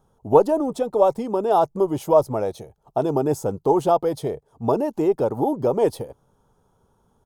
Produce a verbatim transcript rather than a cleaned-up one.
વજન ઊંચકવાથી મને આત્મવિશ્વાસ મળે છે અને મને સંતોષ આપે છે. મને તે કરવું ગમે છે.